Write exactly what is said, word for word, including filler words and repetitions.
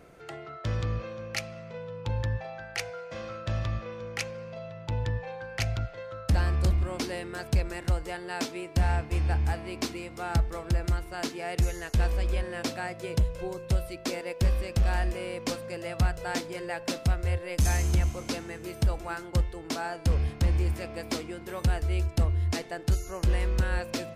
Problemas que me rodean la vida, vida adictiva, problemas a diario en la casa y en la calle. Puto si quiere que se cale, pues que le batalle. La jefa me regaña porque me he visto guango tumbado, me dice que soy un drogadicto. Hay tantos problemas que